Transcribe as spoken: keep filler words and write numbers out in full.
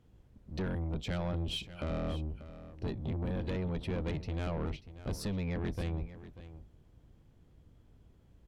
during the challenge um, that you win a day in which you have eighteen hours, assuming everything